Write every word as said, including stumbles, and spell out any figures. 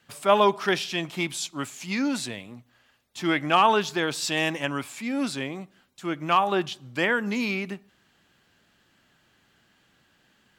a fellow Christian keeps refusing to acknowledge their sin and refusing to acknowledge their need